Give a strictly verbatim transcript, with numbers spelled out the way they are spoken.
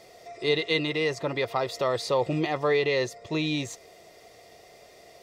It, and it is going to be a five star. So whomever it is, please